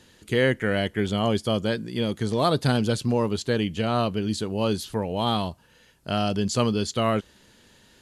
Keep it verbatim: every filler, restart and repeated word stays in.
character actors. And I always thought that, you know, because a lot of times that's more of a steady job, at least it was for a while, uh, than some of the stars.